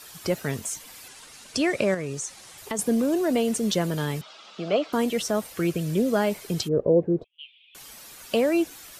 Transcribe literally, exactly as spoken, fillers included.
Difference. Dear Aries, as the moon remains in Gemini, you may find yourself breathing new life into your old routine. Aries,